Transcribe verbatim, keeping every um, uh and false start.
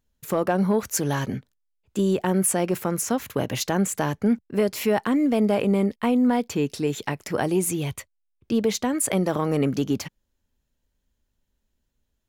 Vorgang hochzuladen. Die Anzeige von Softwarebestandsdaten wird für AnwenderInnen einmal täglich aktualisiert. Die Bestandsänderungen im Digital